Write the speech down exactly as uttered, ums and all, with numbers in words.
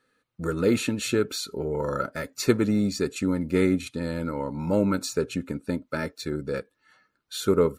relationships or activities that you engaged in or moments that you can think back to that sort of